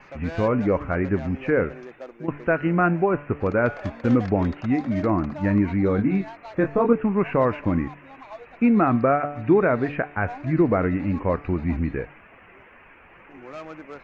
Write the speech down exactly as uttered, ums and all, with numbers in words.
دیجیتال یا خرید ووچر مستقیما با استفاده از سیستم بانکی ایران یعنی ریالی حسابتون رو شارژ کنید. این منبع دو روش اصلی رو برای این کار توضیح میده.